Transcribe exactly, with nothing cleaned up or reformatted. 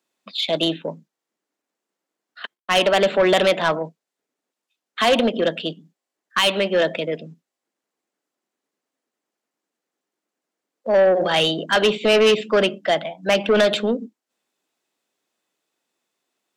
शरीफ हो। हाइड वाले फोल्डर में था वो। हाइड में क्यों रखी? हाइड में क्यों रखे थे तुम? ओ भाई, अब इसमें भी इसको दिक्कत है। मैं क्यों ना छू?